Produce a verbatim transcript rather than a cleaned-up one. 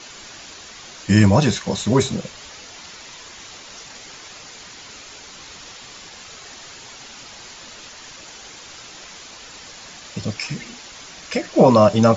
えー、マジですか？すごいっすね。えっと、け、結構な田